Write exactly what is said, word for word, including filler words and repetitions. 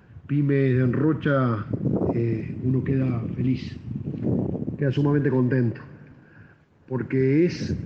pymes de Enrocha, eh, uno queda feliz, queda sumamente contento, porque es